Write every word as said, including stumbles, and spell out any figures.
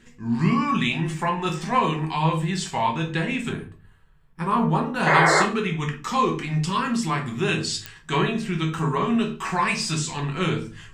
ruling from the throne of his father David. And I wonder how somebody would cope in times like this, going through the corona crisis on earth,